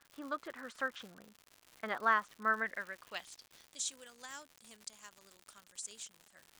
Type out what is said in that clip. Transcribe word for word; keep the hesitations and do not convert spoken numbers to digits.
He looked at her searchingly, and at last murmured a request that she would allow him to have a little conversation with her.